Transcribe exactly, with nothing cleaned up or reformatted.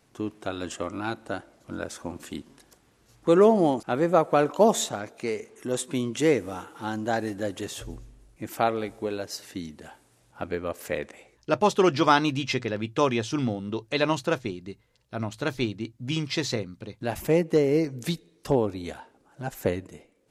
tutta la giornata con la sconfitta. Quell'uomo aveva qualcosa che lo spingeva a andare da Gesù e farle quella sfida. Aveva fede. L'Apostolo Giovanni dice che la vittoria sul mondo è la nostra fede. La nostra fede vince sempre. La fede è vittoria, la fede.